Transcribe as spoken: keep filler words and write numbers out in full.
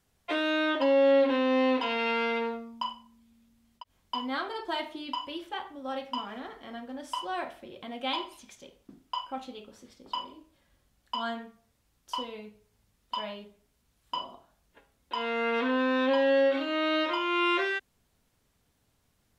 And now I'm going to play for you B flat melodic minor, and I'm going to slow it for you. And again, sixty. Crotchet equals sixty. Ready? One, two, three, four.